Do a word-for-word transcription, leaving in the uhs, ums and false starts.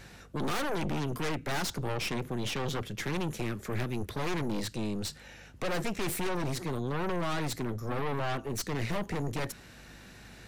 will not only be in great basketball shape when he shows up to training camp for having played in these games, but I think they feel that he's going to learn a lot, he's going to grow a lot, and it's going to help him get